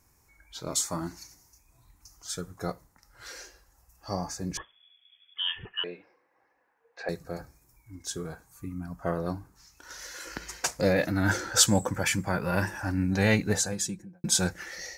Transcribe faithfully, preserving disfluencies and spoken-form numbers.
So that's fine. So we've got half inch taper into a female parallel, uh, and a, a small compression pipe there, and they, this A C condenser